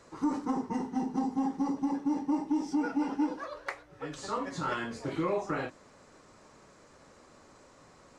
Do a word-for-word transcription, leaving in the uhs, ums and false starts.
And sometimes the girlfriend